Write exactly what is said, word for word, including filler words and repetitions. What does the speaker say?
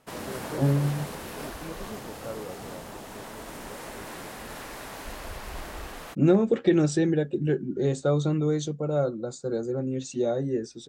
No, porque no sé, mira que lo- he estado usando eso para las tareas de la universidad y eso